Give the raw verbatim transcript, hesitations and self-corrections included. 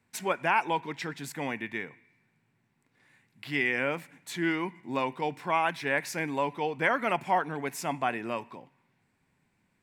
That's what that local church is going to do. Give to local projects and local, they're going to partner with somebody local.